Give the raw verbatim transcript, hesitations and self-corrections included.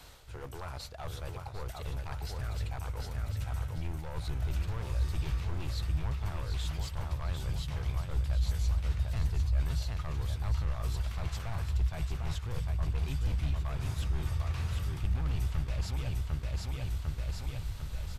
for a blast outside a court in Pakistan's capital. New laws in Victoria to give police more powers to stop violence during protests. And in tennis, Carlos Alcaraz fights back to tighten his grip on the A T P finals group. Good morning from the S B N, from the S B N, from the S B N, from the S B N.